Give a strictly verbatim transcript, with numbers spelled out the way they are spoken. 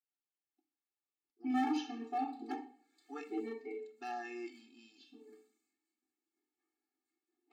Non, je connais pas. Ouais. C'est noté. Bah, il...